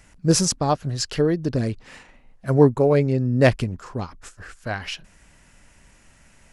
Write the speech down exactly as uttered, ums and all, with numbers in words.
Missus Boffin has carried the day, and we're going in neck and crop for fashion.